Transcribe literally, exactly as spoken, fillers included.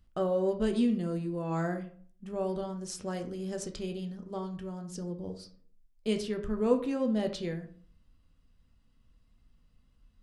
Oh, but you know you are, drawled on the slightly hesitating, long-drawn syllables. It's your parochial métier.